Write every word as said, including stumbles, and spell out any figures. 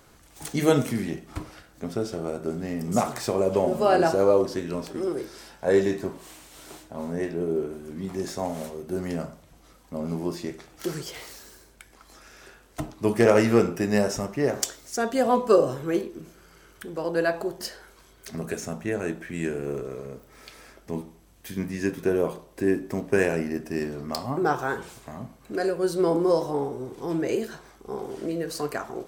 Yvonne Cuvier. Comme ça, ça va donner une marque sur la bande. Voilà. Pour savoir où c'est que j'en suis. Oui. Allez, Leto. On est le huit décembre deux mille un, dans le nouveau siècle. Oui. Donc, alors, Yvonne, t'es née à Saint-Pierre. Saint-Pierre-en-Port, oui. Au bord de la côte. Donc, à Saint-Pierre, et puis... Euh, donc, tu nous disais tout à l'heure, ton père, il était marin. Marin. Hein? Malheureusement mort en, en mer, en mille neuf cent quarante.